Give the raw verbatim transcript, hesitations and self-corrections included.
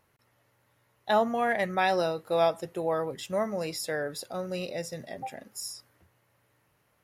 Elmore and Milo go out the door which normally serves only as an entrance.